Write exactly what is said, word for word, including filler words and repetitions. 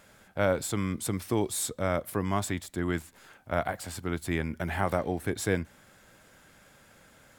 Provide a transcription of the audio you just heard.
uh, some some thoughts uh, from Marcy to do with uh, accessibility and, and how that all fits in.